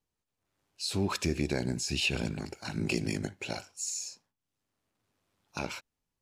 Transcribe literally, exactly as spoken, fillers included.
Such dir wieder einen sicheren und angenehmen Platz. Ach,